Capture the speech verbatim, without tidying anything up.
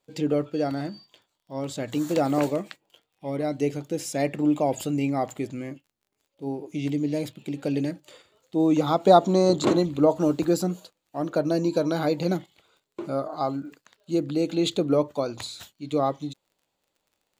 Three dot पे जाना है और सेटिंग पे जाना होगा और यहाँ देख सकते हैं सेट रूल का ऑप्शन देंगे आपके इसमें, तो इजीली मिल जाएगा, इस पर क्लिक कर लेना है। तो यहाँ पे आपने जितने ब्लॉक नोटिफिकेशन ऑन करना है नहीं करना है, हाइट है ना, आ, ये ब्लैक लिस्ट ब्लॉक कॉल्स, ये जो आपने